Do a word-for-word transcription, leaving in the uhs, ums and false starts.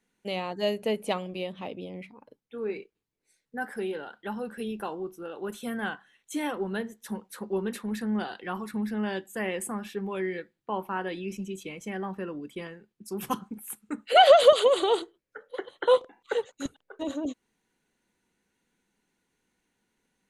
对呀，在在江边、海边啥的。对，那可以了，然后可以搞物资了。我天呐，现在我们重重我们重生了，然后重生了在丧尸末日爆发的一个星期前，现在浪费了五天租房子。